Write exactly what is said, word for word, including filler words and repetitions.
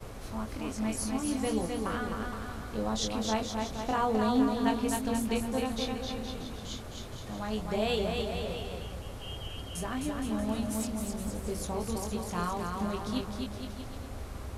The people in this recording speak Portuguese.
uma crise mais envelopada, eu acho que vai para além da questão decorativa. Então a ideia é usar reuniões com o pessoal do hospital, com a equipe